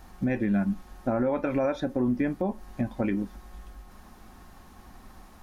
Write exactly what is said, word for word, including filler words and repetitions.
Maryland, para luego trasladarse por un tiempo en Hollywood.